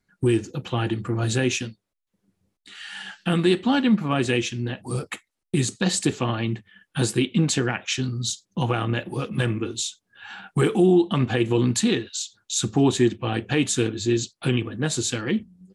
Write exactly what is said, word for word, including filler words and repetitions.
with applied improvisation. And the applied improvisation network is best defined as the interactions of our network members. We're all unpaid volunteers, supported by paid services only when necessary,